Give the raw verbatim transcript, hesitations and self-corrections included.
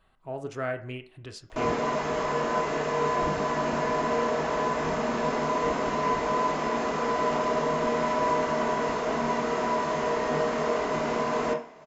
All the dried meat had disappeared.